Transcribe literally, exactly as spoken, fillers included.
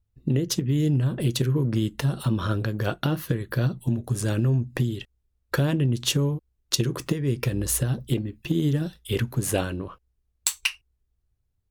n'ekibiina ekirikugaita amahanga ga Africa omu kuzaana omupiira kandi nikyo kirikutebeekanisa emipiira erikuzaanwa.